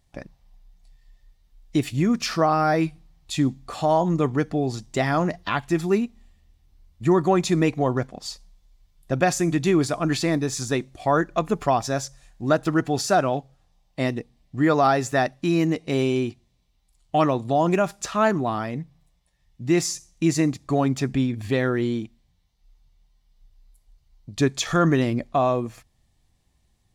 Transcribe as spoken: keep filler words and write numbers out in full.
If you try to calm the ripples down actively, you're going to make more ripples. The best thing to do is to understand this is a part of the process, let the ripples settle, and realize that in a on a long enough timeline, this isn't going to be very determining of